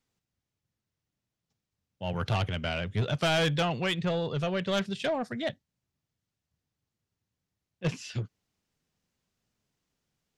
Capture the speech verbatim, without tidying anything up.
while we're talking about it. Because if I don't wait until if I wait until after the show, I'll forget. It's so